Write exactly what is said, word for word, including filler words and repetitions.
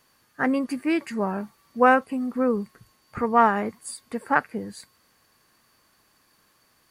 An individual working group provides the focus.